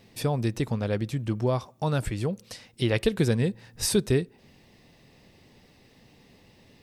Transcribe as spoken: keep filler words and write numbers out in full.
différent des thés qu'on a l'habitude de boire en infusion. Et il y a quelques années, ce thé